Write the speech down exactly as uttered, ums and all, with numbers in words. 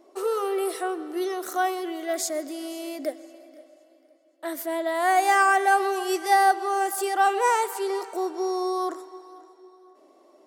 لحب الخير لشديد أفلا يعلم إذا بعثر ما في القبور